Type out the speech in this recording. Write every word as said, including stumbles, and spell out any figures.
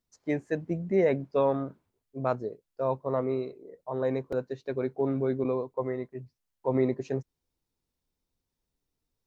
স্কিলসের দিক দিয়ে একদম বাজে। তখন আমি অনলাইনে খোঁজার চেষ্টা করি কোন বইগুলো কমিউনিকেশন কমিউনিকেশন